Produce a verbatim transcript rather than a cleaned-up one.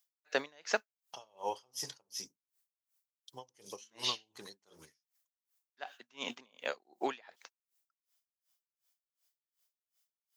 أنت مين هيكسب؟ آه، هو خمسين خمسين ممكن برشلونة ماشي. ممكن إنتر ميلان. لأ ادّيني ادّيني قُل لي حتى.